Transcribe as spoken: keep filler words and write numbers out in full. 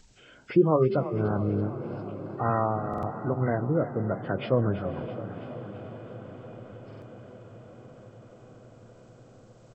พี่พอรู้จักงานอ่าโรงแรมที่แบบเป็นแบบ casual ไหมครับ